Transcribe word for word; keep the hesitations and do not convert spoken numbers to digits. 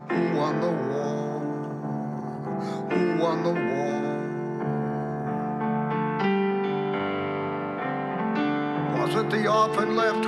Who won the war? Who won the war? Was it the orphan left